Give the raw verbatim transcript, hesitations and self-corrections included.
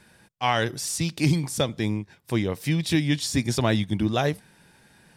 are seeking something for your future, you're seeking somebody you can do life,